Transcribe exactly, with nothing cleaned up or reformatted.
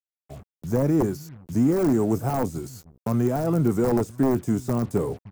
That is, the area with houses, on the island of El Espiritu Santo.